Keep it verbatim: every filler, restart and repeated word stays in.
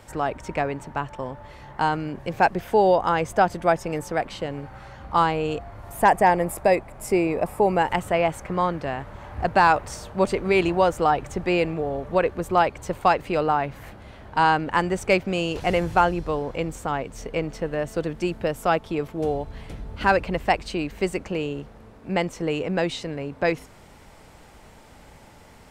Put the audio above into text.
it's like to go into battle. Um, in fact, before I started writing Insurrection, I sat down and spoke to a former S A S commander about what it really was like to be in war, what it was like to fight for your life. Um, and this gave me an invaluable insight into the sort of deeper psyche of war, how it can affect you physically, mentally, emotionally, both